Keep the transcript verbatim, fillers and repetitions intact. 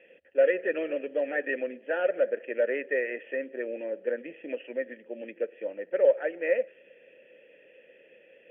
La rete noi non dobbiamo mai demonizzarla, perché la rete è sempre un grandissimo strumento di comunicazione, però ahimè